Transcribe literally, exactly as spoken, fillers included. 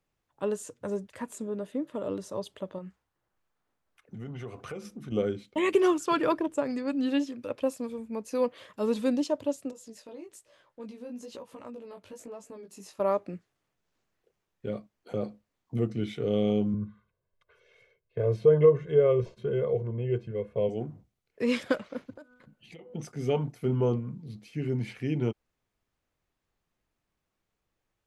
Alles, also die Katzen würden auf jeden Fall alles ausplappern. Die würden dich auch erpressen vielleicht. Ja, ja, genau, das wollte ich auch gerade sagen. Die würden dich richtig erpressen mit Informationen. Also die würden dich erpressen, dass du es verrätst. Und die würden sich auch von anderen erpressen lassen, damit sie es verraten. Ja, ja, wirklich. Ähm, ja, das wäre, glaube ich, eher, das wäre eher auch eine negative Erfahrung. Ja. Ich glaube, insgesamt, wenn man so Tiere nicht reden